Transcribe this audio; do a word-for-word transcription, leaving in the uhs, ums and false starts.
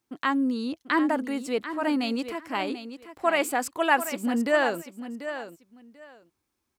आंनि आन्डार-ग्रेजुएट फरायनायनि थाखाय फरायसा स्कलारशिप मोनदों।